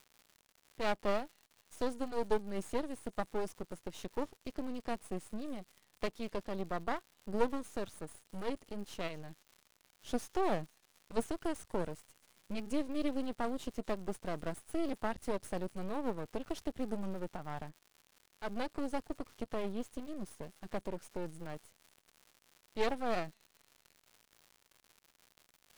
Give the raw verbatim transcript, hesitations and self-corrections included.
Пятое. Созданы удобные сервисы по поиску поставщиков и коммуникации с ними, такие как Alibaba, Global Sources, Made in China. Шестое. Высокая скорость. Нигде в мире вы не получите так быстро образцы или партию абсолютно нового, только что придуманного товара. Однако у закупок в Китае есть и минусы, о которых стоит знать. Первое.